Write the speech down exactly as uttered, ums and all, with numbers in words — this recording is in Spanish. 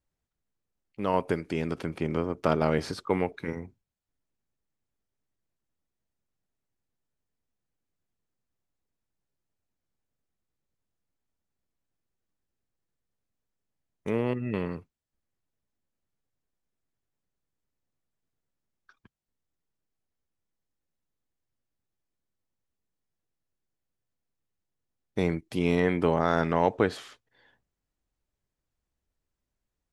No, te entiendo, te entiendo total. A veces como que, mm, entiendo. Ah, no, pues